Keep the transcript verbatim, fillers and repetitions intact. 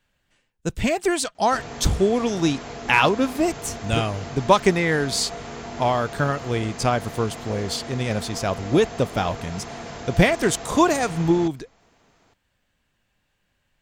The Panthers aren't totally out of it. No. The, the Buccaneers are currently tied for first place in the N F C South with the Falcons. The Panthers could have moved